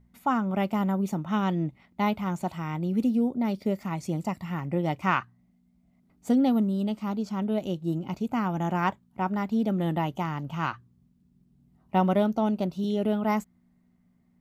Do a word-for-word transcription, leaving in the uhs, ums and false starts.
ฟังรายการนาวีสัมพันธ์ได้ทางสถานีวิทยุในเครือข่ายเสียงจากทหารเรือค่ะซึ่งในวันนี้นะคะดิฉันเรือเอกหญิงอธิตาวรรณรัตน์รับหน้าที่ดำเนินรายการค่ะเรามาเริ่มต้นกันที่เรื่องแรก